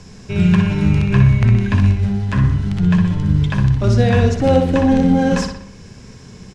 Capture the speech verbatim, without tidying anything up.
'Cause there's nothing in this